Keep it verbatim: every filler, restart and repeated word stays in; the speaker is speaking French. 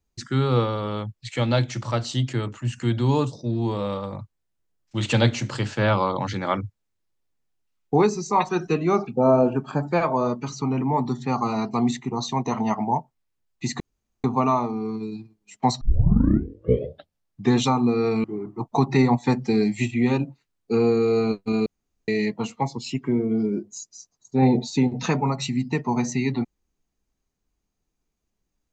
Est-ce que, euh, est-ce qu'il y en a que tu pratiques euh, plus que d'autres ou, euh, ou est-ce qu'il y en a que tu préfères euh, en général? Oui, c'est ça en fait, Elliot. Bah, je préfère euh, personnellement de faire euh, de la musculation dernièrement, puisque voilà, euh, je pense que déjà le, le le côté en fait euh, visuel, euh, et bah, je pense aussi que c'est c'est une très bonne activité pour essayer de